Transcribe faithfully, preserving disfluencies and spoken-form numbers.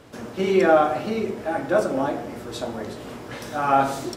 He, uh, he doesn't like me for some reason. Uh,